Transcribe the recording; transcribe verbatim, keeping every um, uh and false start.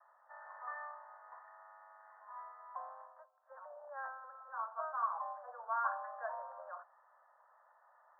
ที่เราทดสอบให้ดูว่ามันเกิดเหตุขึ้นเดียว